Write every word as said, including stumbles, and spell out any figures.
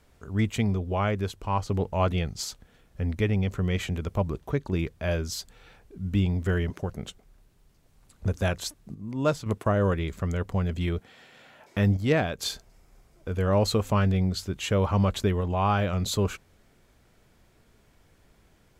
reaching the widest possible audience and getting information to the public quickly as being very important. That that's less of a priority from their point of view. And yet, there are also findings that show how much they rely on social